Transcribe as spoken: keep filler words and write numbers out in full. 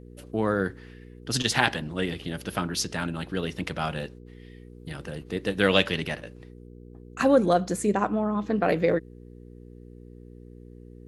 or does it just happen? Like, you know, if the founders sit down and like really think about it, you know, they, they, they're likely to get it. I would love to see that more often, but I very